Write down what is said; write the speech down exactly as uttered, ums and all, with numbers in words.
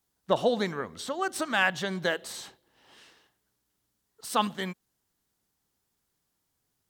the holding room. So let's imagine that something